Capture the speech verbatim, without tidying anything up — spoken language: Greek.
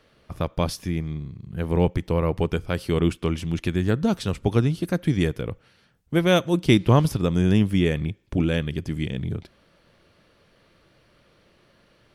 θα πας στην Ευρώπη τώρα, οπότε θα έχει ωραίους στολισμούς και τέτοια. Εντάξει, να σου πω κάτι, είχε κάτι ιδιαίτερο. Βέβαια, οκ, okay, το Άμστερνταμ δεν είναι η Βιέννη, που λένε για τη Βιέννη ότι